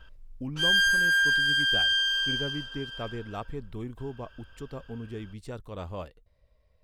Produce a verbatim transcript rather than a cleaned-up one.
উল্লম্ফনের প্রতিযোগিতায়, ক্রীড়াবিদদের তাদের লাফের দৈর্ঘ্য বা উচ্চতা অনুযায়ী বিচার করা হয়।